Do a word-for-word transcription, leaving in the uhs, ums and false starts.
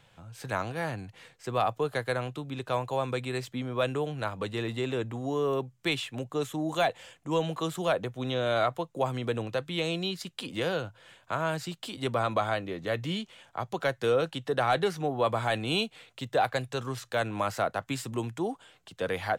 Senang kan? Sebab apa, kadang-kadang tu bila kawan-kawan bagi resipi mi Bandung, nah berjela-jela dua page muka surat, dua muka surat dia punya apa kuah mi Bandung. Tapi yang ini sikit je. Ha, sikit je bahan-bahan dia. Jadi apa kata kita dah ada semua bahan ni, kita akan teruskan masak. Tapi sebelum tu kita rehat